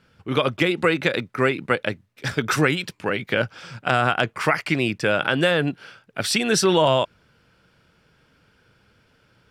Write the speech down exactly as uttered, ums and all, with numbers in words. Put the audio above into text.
We've got a Gatebreaker, a Great, bre- a, a Great Breaker, uh, a Kraken Eater, and then I've seen this a lot.